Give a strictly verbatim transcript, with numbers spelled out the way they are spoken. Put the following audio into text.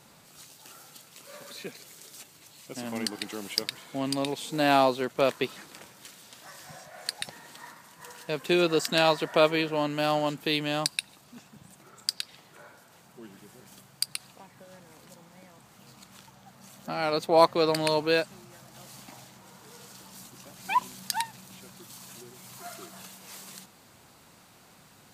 Oh shit. That's and a funny looking German Shepherd. One little Schnauzer puppy. Have two of the Schnauzer puppies, one male, one female. Alright, let's walk with them a little bit.